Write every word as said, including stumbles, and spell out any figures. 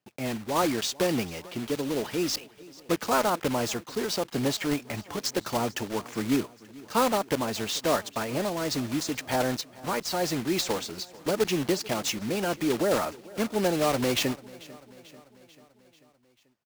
and why you're spending it can get a little hazy. But Cloud Optimizer clears up the mystery and puts the cloud to work for you. Cloud Optimizer starts by analyzing usage patterns, right-sizing resources, leveraging discounts you may not be aware of, implementing automation,